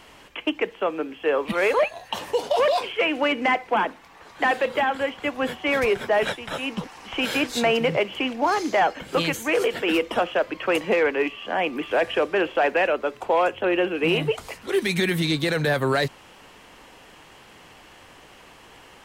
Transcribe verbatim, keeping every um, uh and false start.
tickets on themselves, really? What did she win that one? No, but Dale, it was serious, though. She did she did mean it, and she won, Dale. Look, yes. It'd really be a toss-up between her and Usain, Miss Actually, I better say that on the quiet so he doesn't hear yeah. me. Would it be good if you could get him to have a race